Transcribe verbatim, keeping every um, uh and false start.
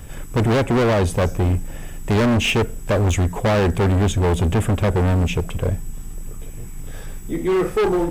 But we have to realize that the, the airmanship that was required thirty years ago is a different type of airmanship today. Okay. You, you're a former